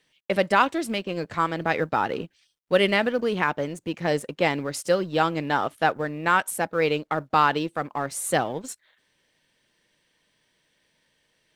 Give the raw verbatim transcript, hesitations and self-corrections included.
If a doctor's making a comment about your body, what inevitably happens, because again, we're still young enough that we're not separating our body from ourselves,